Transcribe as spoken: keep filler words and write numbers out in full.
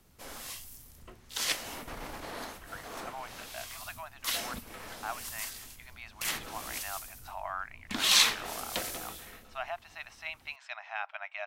I've always said that. People that go through divorce, I would say you can be as weird as you want right now because it's hard and you're trying to figure it all out right now. So I have to say the same thing's going to happen, I guess,